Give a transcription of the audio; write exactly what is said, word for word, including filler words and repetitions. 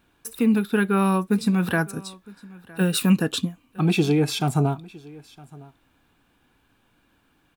jest film, do którego będziemy wracać świątecznie. A myślisz, że jest szansa na